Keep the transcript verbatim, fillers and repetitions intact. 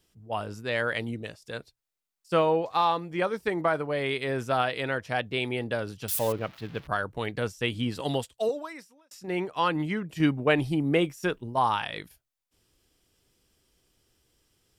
was there and you missed it. So um, the other thing, by the way, is uh, in our chat, Damien does, just following up to the prior point, does say he's almost always listening on YouTube when he makes it live.